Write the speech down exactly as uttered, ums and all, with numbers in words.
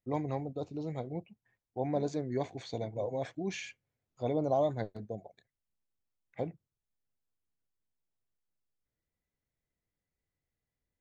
لهم ان هم دلوقتي لازم هيموتوا، وهم لازم يوافقوا في سلام. لو ما وافقوش غالبا العالم هيتدمر يعني. حلو.